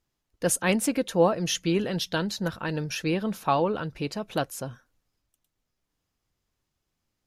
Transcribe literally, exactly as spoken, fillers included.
Das einzige Tor im Spiel entstand nach einem schweren Foul an Peter Platzer.